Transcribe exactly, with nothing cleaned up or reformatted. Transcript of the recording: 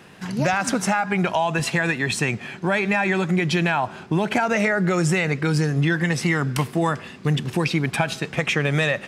Yeah. That's what's happening to all this hair that you're seeing. Right now, you're looking at Janelle. Look how the hair goes in. It goes in, and you're gonna see her before, when, before she even touched it, picture in a minute.